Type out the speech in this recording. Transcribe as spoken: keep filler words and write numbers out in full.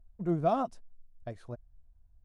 Do that! Excellent.